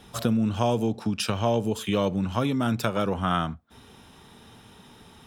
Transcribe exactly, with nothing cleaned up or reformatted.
ساختمون‌ها و کوچه‌ها و خیابون‌های منطقه رو هم